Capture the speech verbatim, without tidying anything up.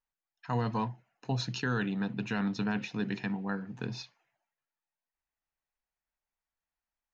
However, poor security meant the Germans eventually became aware of this.